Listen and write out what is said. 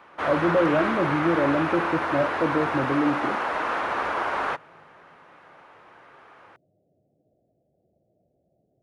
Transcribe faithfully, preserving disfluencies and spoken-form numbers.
Or did I run the Junior Olympics if not for those modeling clips?